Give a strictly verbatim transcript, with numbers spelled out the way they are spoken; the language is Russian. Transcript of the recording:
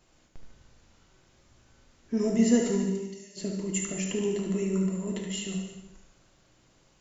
ну обязательно передает цепочка а что не долбоеба вот и все